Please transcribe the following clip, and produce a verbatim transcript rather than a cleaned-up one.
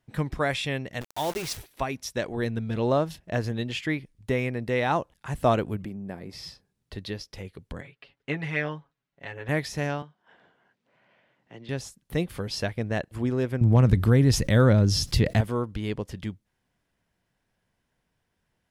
compression and all these fights that we're in the middle of as an industry day in and day out, I thought it would be nice to just take a break. Inhale and an exhale. And just think for a second that we live in one of the greatest eras to ever be able to do